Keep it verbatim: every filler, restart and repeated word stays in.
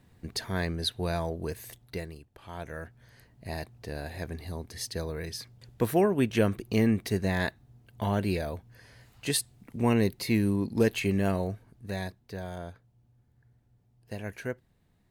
time as well with Denny Potter at uh, Heaven Hill Distilleries. Before we jump into that audio, just wanted to let you know that uh, that our trip